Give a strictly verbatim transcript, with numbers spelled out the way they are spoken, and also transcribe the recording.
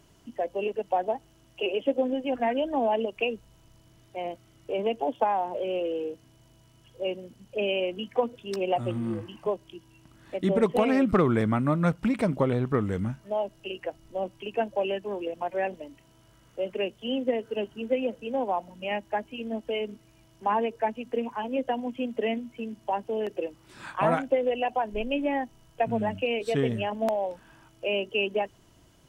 Y Caco, lo que pasa que ese concesionario no da el ok. Eh, es de Posada, eh, eh, eh, Vygotsky, el apellido, Vygotsky. Entonces, ¿y pero cuál es el problema? ¿No, no explican cuál es el problema? No explican, no explican cuál es el problema realmente. Dentro de quince, dentro de quince y así nos vamos. Mira, casi, no sé, más de casi tres años estamos sin tren, sin paso de tren. Ahora, antes de la pandemia ya, ¿te acordás mm, que ya sí. teníamos, eh, que ya